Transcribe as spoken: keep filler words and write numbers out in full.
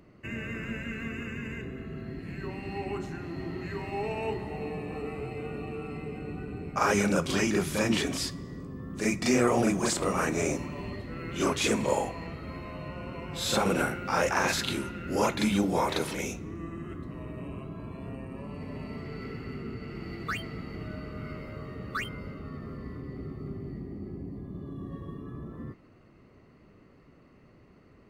I am the Blade of Vengeance. They dare only whisper my name. Yojimbo. Summoner, I ask you, what do you want of me?